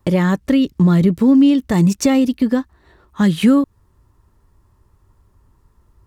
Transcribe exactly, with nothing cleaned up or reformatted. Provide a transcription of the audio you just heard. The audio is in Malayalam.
രാത്രി മരുഭൂമിയിൽ തനിച്ചായിരിക്കുക. അയ്യോ!